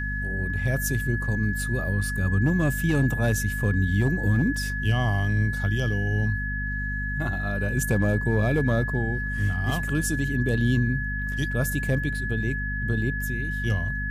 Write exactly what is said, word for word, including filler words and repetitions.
und herzlich willkommen zur Ausgabe Nummer vierunddreißig von Jung und Young. Hallihallo. Da ist der Marco. Hallo Marco. Na? Ich grüße dich in Berlin. Du hast die Campings überlebt, überlebt sehe ich. Ja.